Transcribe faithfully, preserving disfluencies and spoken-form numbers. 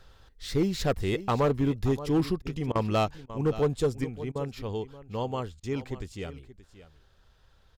সেই সাথে আমার বিরুদ্ধে চৌষট্টিটি মামলা, ঊনপঞ্চাশ দিন রিমান্ড সহ নয় মাস জেল খেটেছি আমি।